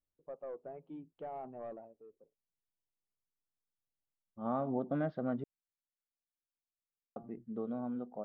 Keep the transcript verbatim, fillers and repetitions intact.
पता होता है कि क्या आने वाला है पेपर। हाँ वो तो मैं समझ। अभी दोनों हम लोग